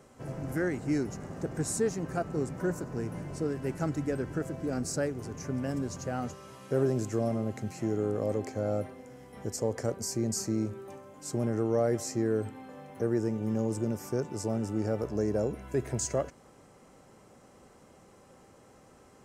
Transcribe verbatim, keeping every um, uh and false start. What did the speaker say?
Very huge. To precision cut those perfectly so that they come together perfectly on site was a tremendous challenge. Everything's drawn on a computer, AutoCAD. It's all cut in C N C. So when it arrives here, everything we know is going to fit as long as we have it laid out. They construct